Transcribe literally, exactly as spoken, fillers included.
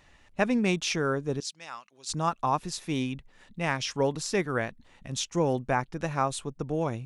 Having made sure that his mount was not off his feed, Nash rolled a cigarette and strolled back to the house with the boy.